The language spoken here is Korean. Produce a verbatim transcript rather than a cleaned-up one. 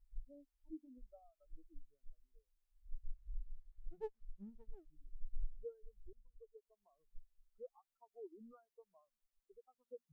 살이 돋는다라는 것을 의미한다는 거예요. 이것이 진정의 의미입니다. 이스라엘은 전통적이었던 마음, 그 악하고 음란했던 마음, 그게 딱